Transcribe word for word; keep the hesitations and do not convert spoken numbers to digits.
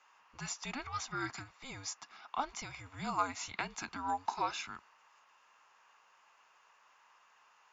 The student was very confused until he realized he entered the wrong classroom.